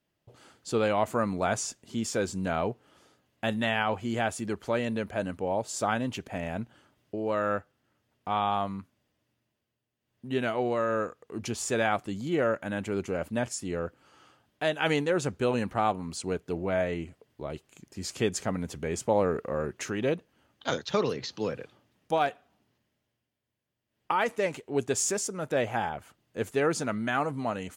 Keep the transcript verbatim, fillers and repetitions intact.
so they offer him less. He says no. And now he has to either play independent ball, sign in Japan, or, um, you know, or just sit out the year and enter the draft next year. And, I mean, there's a billion problems with the way, like, these kids coming into baseball are, are treated. Oh, they're totally exploited. But I think with the system that they have, if there's an amount of money